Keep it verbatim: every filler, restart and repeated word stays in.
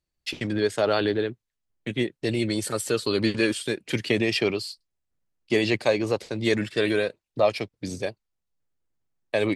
İşimizi vesaire halledelim. Çünkü dediğim gibi insan stres oluyor. Bir de üstüne Türkiye'de yaşıyoruz. Gelecek kaygı zaten diğer ülkelere göre daha çok bizde. Yani bu